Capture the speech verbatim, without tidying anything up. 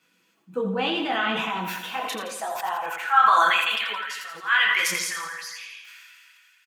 The way that I have kept myself out of trouble, and I think it works for a lot of business owners,